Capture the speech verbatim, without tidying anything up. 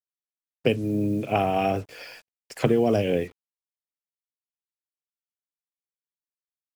เป็น อ่า เขาเรียกว่าอะไรเอ่ย?